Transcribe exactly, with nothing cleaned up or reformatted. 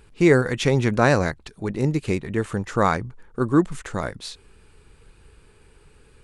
Here, a change of dialect would indicate a different tribe or group of tribes.